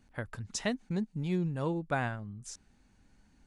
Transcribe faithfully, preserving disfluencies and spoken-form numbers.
Her contentment knew no bounds.